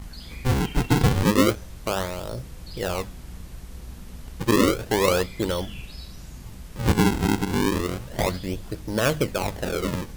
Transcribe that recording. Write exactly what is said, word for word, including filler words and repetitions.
uh, you know, for, you know, of the massive also